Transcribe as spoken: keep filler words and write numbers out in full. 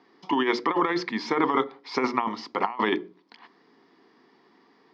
Tu je zpravodajský server Seznam Zprávy.